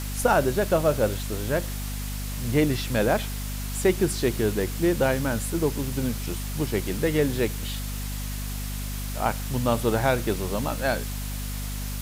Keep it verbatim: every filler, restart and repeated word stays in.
Sadece kafa karıştıracak gelişmeler. sekiz çekirdekli Dimensity dokuz bin üç yüz bu şekilde gelecekmiş. Artık bundan sonra herkes o zaman yani